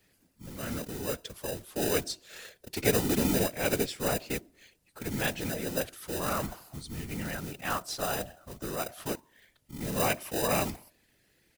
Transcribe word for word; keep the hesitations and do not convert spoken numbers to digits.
The moment we work to fold forwards, but to get a little more out of this right hip, you could imagine that your left forearm was moving around the outside of the right foot, and your right forearm